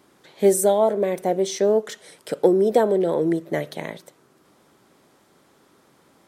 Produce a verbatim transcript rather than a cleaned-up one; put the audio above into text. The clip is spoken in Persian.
هزار مرتبه شکر که امیدم و ناامید نکرد.